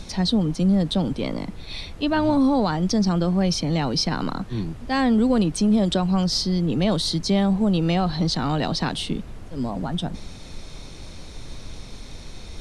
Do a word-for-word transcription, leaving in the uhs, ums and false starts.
才是我们今天的重点哎。一般问候完正常都会闲聊一下嘛，嗯，但如果你今天的状况是你没有时间，或你没有很想要聊下去，怎么婉转？